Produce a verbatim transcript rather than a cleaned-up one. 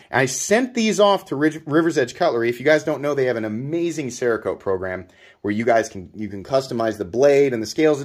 I sent these off to River's Edge Cutlery. If you guys don't know, they have an amazing Cerakote program where you guys can, you can customize the blade and the scales